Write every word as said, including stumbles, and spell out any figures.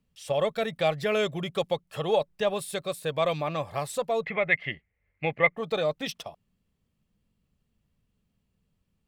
ସରକାରୀ କାର୍ଯ୍ୟାଳୟଗୁଡ଼ିକ ପକ୍ଷରୁ ଅତ୍ୟାବଶ୍ୟକ ସେବାର ମାନ ହ୍ରାସ ପାଉଥିବା ଦେଖି ମୁଁ ପ୍ରକୃତରେ ଅତିଷ୍ଠ।